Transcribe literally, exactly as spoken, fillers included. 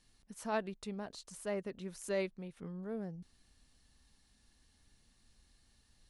It's hardly too much to say that you've saved me from ruin.